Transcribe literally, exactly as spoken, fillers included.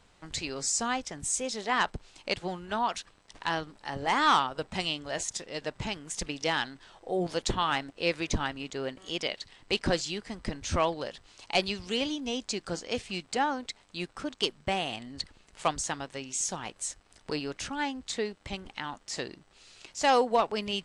to your site and set it up, it will not um, allow the pinging list, uh, the pings to be done all the time, every time you do an edit, because you can control it. And you really need to, because if you don't, you could get banned from some of these sites where you're trying to ping out to. So what we need